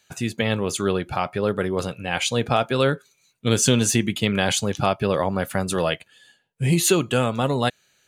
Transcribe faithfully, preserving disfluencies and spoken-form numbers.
Matthews Band was really popular, but he wasn't nationally popular. And as soon as he became nationally popular, all my friends were like, he's so dumb. I don't like